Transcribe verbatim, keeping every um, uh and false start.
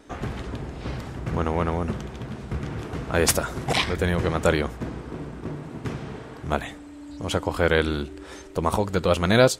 Bueno, bueno, bueno. Ahí está. Lo he tenido que matar yo. Vale. Vamos a coger el Tomahawk de todas maneras.